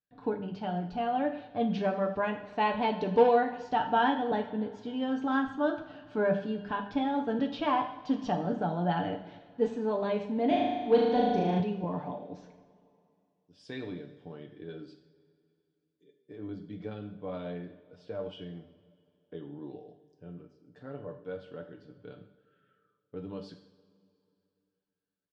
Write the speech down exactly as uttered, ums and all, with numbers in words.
Courtney Taylor Taylor and drummer Brent Fathead DeBoer stopped by the Life Minute Studios last month for a few cocktails and a chat to tell us all about it. This is a Life Minute with the Dandy Warhols. The salient point is it was begun by establishing a rule, and kind of our best records have been, or the most